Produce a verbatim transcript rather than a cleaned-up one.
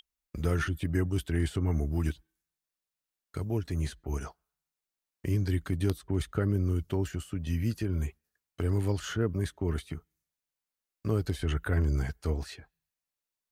Дальше тебе быстрее самому будет. Кобольд и не спорил. Индрик идет сквозь каменную толщу с удивительной, прямо волшебной скоростью. Но это все же каменная толща.